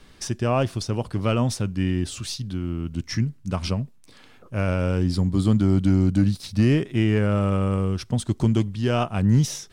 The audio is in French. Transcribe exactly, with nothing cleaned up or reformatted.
et cetera. Il faut savoir que Valence a des soucis de, de thunes, d'argent. Euh, ils ont besoin de, de, de liquider et euh, je pense que Kondogbia à Nice